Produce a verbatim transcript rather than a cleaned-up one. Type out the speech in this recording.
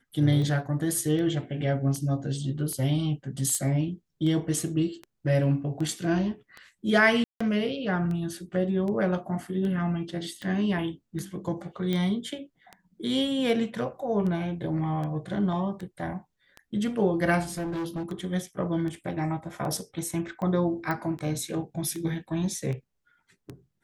que nem já aconteceu, já peguei algumas notas de duzentos, de cem, e eu percebi que era um pouco estranha. E aí chamei a minha superior, ela conferiu realmente era estranha, aí explicou para o cliente, e ele trocou, né? Deu uma outra nota e tal. E de boa, graças a Deus, nunca tive esse problema de pegar nota falsa, porque sempre quando eu, acontece eu consigo reconhecer.